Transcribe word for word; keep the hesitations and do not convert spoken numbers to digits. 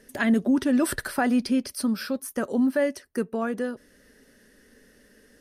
Eine gute Luftqualität zum Schutz der Umwelt, Gebäude